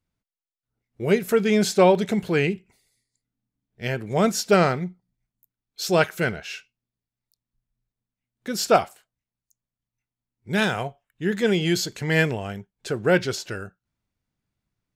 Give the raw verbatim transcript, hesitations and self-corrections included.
Wait for the install to complete, and once done, select Finish. Good stuff. Now, you're going to use the command line to register